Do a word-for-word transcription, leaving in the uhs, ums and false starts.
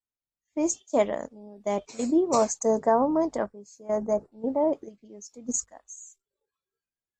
Fitzgerald knew that Libby was the government official that Miller refused to discuss.